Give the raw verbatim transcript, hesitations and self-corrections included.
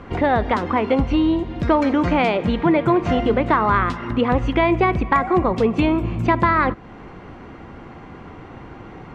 可赶快登机！各位旅客，日本的工程就要到啊！离航时间才一百零五分钟，请把。